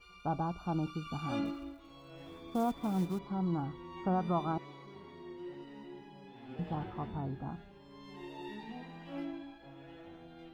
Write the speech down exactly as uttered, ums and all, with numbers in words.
و بعد همه چیز به هم ریخت. شاید چند روز هم نه، شاید واقعا در خواب پریدم.